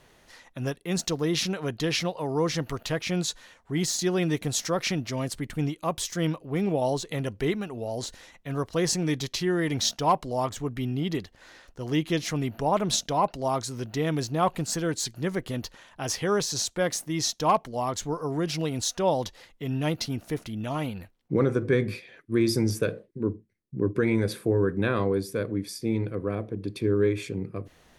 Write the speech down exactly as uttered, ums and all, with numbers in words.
and that installation of additional erosion protections, resealing the construction joints between the upstream wing walls and abatement walls, and replacing the deteriorating stop logs would be needed. The leakage from the bottom stop logs of the dam is now considered significant, as Harris suspects these stop logs were originally installed in nineteen fifty-nine. One of the big reasons that we're, we're bringing this forward now is that we've seen a rapid deterioration of